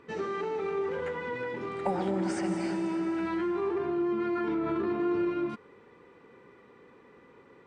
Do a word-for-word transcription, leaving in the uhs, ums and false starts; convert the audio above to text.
Oğlumla seni.